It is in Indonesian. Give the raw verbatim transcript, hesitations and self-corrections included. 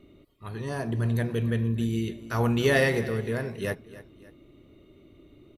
Maksudnya dibandingkan band-band di tahun dia ya gitu, dia kan ya